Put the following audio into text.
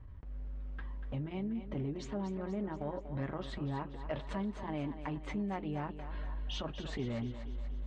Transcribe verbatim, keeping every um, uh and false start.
Hemen, telebista baino lehenago, Berroziak, ertzaintzaren aitzindariak, sortu ziren.